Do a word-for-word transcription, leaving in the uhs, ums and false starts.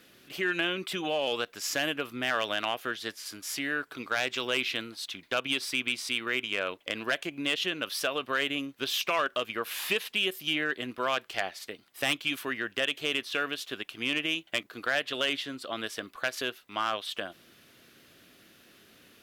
Here known to all that the Senate of Maryland offers its sincere congratulations to W C B C Radio in recognition of celebrating the start of your fiftieth year in broadcasting. Thank you for your dedicated service to the community and congratulations on this impressive milestone.